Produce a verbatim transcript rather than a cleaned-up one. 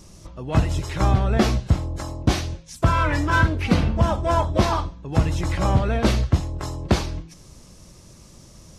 What did you call him? Sparring monkey. What, what, what? What did you call him?